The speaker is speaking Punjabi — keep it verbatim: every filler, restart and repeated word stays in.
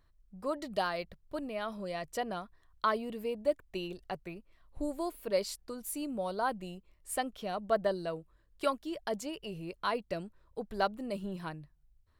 ਗੱਡਡਾਇਟ ਭੁੰਨਿਆ ਹੋਇਆ ਚਨਾ, ਆਯੁਰਵੈਦਿਕ ਤੇਲ ਅਤੇ ਹੂਵੋ ਫਰੈਸ਼ ਤੁਲਸੀ ਮੋਲਾ ਦੀ ਸੰਖਿਆ ਬਦਲ ਲਓ ਕਿਉਂਕਿ ਅਜੇ ਇਹ ਆਈਟਮ ਉਪਲੱਬਧ ਨਹੀਂ ਹਨ